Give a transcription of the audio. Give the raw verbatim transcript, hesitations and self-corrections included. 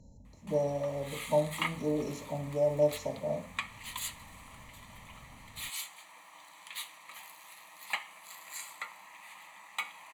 the, the counting area is on your left side, right?